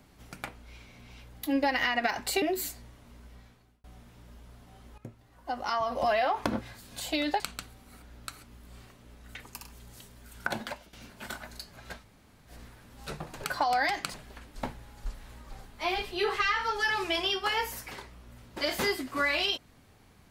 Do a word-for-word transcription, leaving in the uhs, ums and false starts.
I'm going to add about two spoons of olive oil to the colorant. And if you have a little mini whisk, this is great.